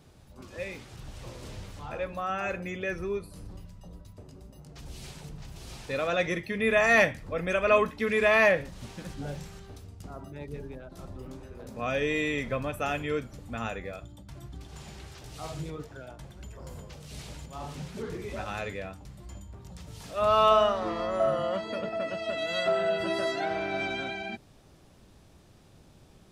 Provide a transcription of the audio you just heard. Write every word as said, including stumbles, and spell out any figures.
ए, अरे मार नीले जूस। तेरा वाला गिर क्यों नहीं रहा है और मेरा वाला उठ क्यों नहीं रहा है? अब मैं गिर गया, अब दोनों गिर गए। भाई घमासान युद्ध, मैं हार गया। अब नहीं उठ रहा, मैं हार गया।